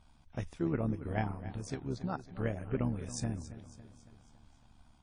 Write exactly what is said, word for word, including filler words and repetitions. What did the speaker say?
I threw it on the ground, as it was not bread, but only a sandwich.